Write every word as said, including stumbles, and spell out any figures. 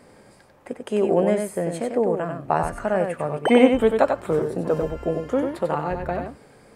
특히 오늘 쓴 섀도우랑 마스카라의 조합이 뷰티풀 딱풀 진짜 목공풀 저 나갈까요?